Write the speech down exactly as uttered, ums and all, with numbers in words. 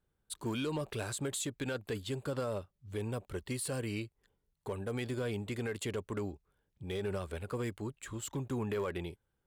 స్కూల్లో మా క్లాస్మేట్స్ చెప్పిన దెయ్యం కథ విన్న ప్రతిసారీ కొండ మీదుగా ఇంటికి నడిచేటప్పుడు నేను నా వెనుక వైపు చూస్కుంటూ ఉండేవాడిని.